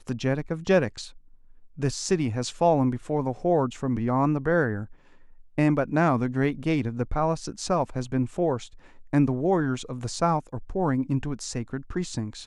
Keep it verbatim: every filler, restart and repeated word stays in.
the Jeddak of Jeddaks. This city has fallen before the hordes from beyond the barrier, and but now the great gate of the palace itself has been forced, and the warriors of the south are pouring into its sacred precincts.